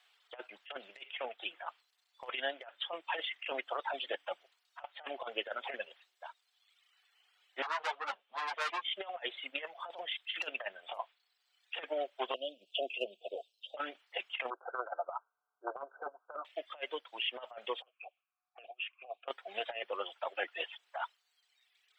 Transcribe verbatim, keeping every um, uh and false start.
약 육천이백 킬로미터 이상, 거리는 약 천팔십 킬로미터로 단축됐다고 합참 관계자는 설명했습니다. 일본 정부는 미사일이 신형 아이씨비엠 화성 십칠형이라면서 최고 고도는 육천 킬로미터로 천백 킬로미터를 날아가 일본 서북산 홋카이도 도시마 반도 서쪽 백오십 킬로미터 동해상에 떨어졌다고 발표했습니다.